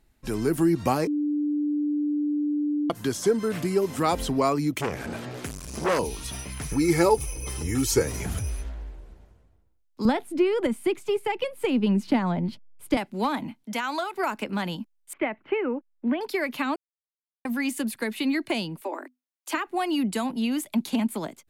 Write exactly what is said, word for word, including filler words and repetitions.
Delivery by December deal drops while you can. Lowe's, we help, you save. Let's do the sixty second savings challenge. Step one, download Rocket Money. Step two, link your account to every subscription you're paying for. Tap one you don't use and cancel it.